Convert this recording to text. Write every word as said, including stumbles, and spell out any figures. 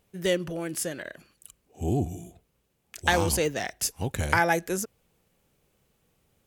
than Born Sinner. Ooh. Wow. I will say that. Okay. I like this